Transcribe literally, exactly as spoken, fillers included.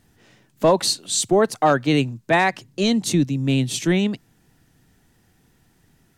Folks, sports are getting back into the mainstream.